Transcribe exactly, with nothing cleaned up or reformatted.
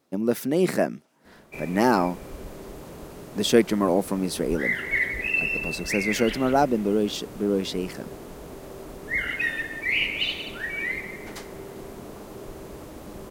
lefneichem. But now, the Shoitrim are all from Yisraelim. Like the Pasuk says, V'shoitrim harabim b'roisheichem.